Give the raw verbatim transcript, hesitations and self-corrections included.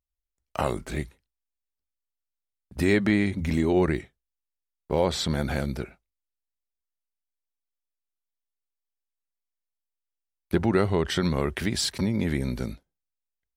Aldrig. Debi Gliori. Vad som än händer. Det borde ha hörts en mörk viskning i vinden.